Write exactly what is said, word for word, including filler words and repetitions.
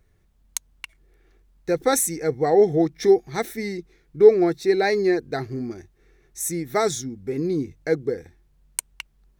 Teƒe si eʋuawo ho tso hafi ɖo ŋɔtie lae nye Dahume si va zu Beni egbe.